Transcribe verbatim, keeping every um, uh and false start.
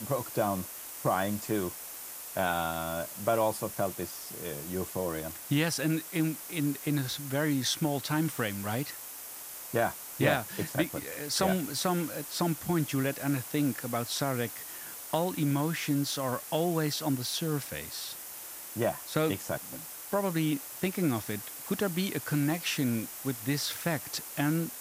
broke down crying too, uh, but also felt this uh, euphoria. Yes, and in, in, in a very small time frame, right? Yeah, yeah, yeah exactly. Be, uh, some, yeah. some, at some point you let Anna think about Sarek, all emotions are always on the surface. Yeah, so exactly. Probably thinking of it, could there be a connection with this fact and